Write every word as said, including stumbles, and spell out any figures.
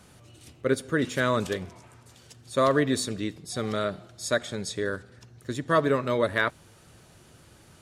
but it's pretty challenging. So I'll read you some, de some uh, sections here, because you probably don't know what happened.